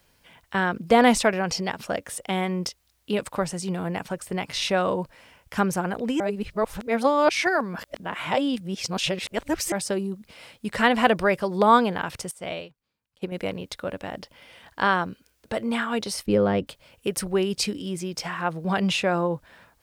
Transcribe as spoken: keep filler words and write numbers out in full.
Um, then I started onto Netflix, and you know, of course, as you know, on Netflix, the next show comes on at least so you you kind of had a break long enough to say, okay, maybe I need to go to bed. Um, but now I just feel like it's way too easy to have one show